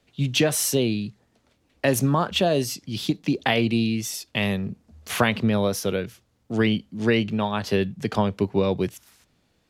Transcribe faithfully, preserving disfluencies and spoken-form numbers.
you just see as much as you hit the eighties and Frank Miller sort of re- reignited the comic book world with